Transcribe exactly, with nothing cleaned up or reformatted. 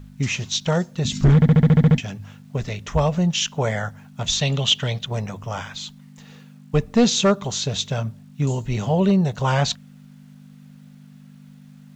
You should start this preparation with a twelve inch square of single strength window glass. With this circle system, you will be holding the glass